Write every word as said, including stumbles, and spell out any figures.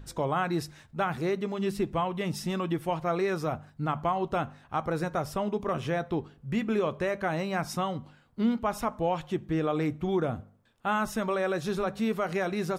escolares da Rede Municipal de Ensino de Fortaleza. Na pauta, a apresentação do projeto Biblioteca em Ação, um passaporte pela leitura. A Assembleia Legislativa realiza